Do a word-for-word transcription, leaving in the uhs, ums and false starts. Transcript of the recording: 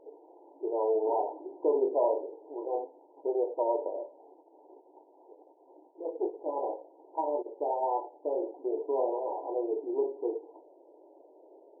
you know, uh, go to all we don't go with all that. Let's just kind of kind of style things to be thrown out. I mean, if you look at